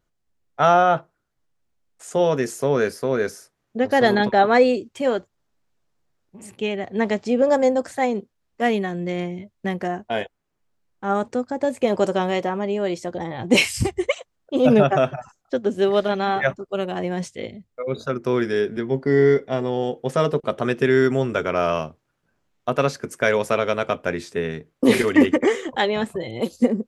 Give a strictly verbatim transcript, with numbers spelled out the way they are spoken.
ああ、そうです、そうです、そうです。だかそらなんかあのとおり。まり手をつけら、なんか自分がめんどくさいがりなんで、なんか、はい。あ、後片付けのこと考えるとあまり料理したくないなっていうのが、ちょっとズボラないや、ところがありまして。おっしゃる通りで、で、僕、あの、お皿とか貯めてるもんだから、新しく使えるお皿がなかったりして、お料理できない。ありますね。